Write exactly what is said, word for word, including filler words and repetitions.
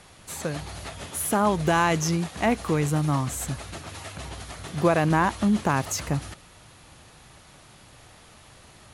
Saudade é coisa nossa. Guaraná Antártica.